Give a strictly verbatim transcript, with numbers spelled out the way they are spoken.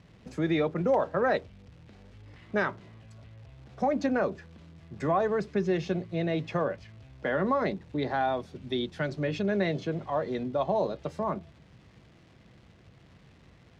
through the open door. Hooray! Now, point to note, driver's position in a turret. Bear in mind, we have the transmission and engine are in the hull at the front.